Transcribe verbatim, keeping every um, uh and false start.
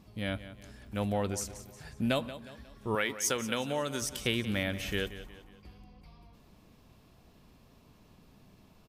Yeah. No more of this. Nope. Right, so no more of this caveman shit.